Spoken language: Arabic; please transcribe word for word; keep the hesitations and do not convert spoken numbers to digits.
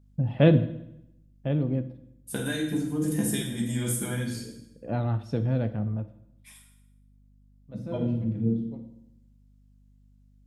حلو. حلو جدا. صدقني كانت المفروض تتحسب لي دي، بس ماشي. انا هحسبها لك عامة، بس انا مش فاكر السكور.